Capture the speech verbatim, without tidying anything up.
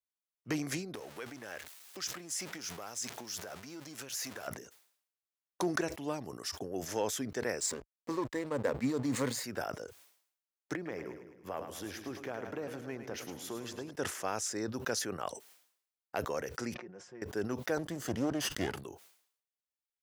Bem-vindo ao webinar Os Princípios Básicos da Biodiversidade. Congratulamo-nos com o vosso interesse pelo tema da biodiversidade. Primeiro, vamos explicar brevemente as funções da interface educacional. Agora clique na seta no canto inferior esquerdo.